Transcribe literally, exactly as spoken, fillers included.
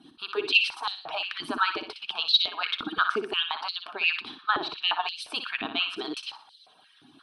He produced certain papers of identification which Quinnox examined and approved, much to Beverly's secret amazement.